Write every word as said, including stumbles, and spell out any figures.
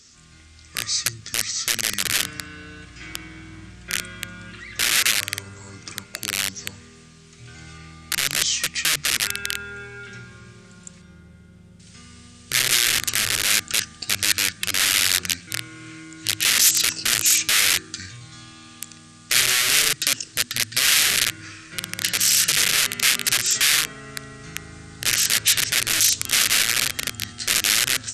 a sentirsi liberi. Fare un'altra cosa. Cosa succederà?